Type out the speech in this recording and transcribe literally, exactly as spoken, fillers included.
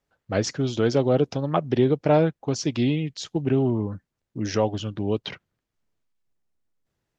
Mas que os dois agora estão numa briga para conseguir descobrir o- os jogos um do outro.